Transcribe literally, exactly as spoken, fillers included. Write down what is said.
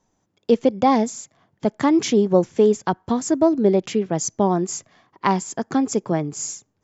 If it does, the country will face a possible military response as a consequence.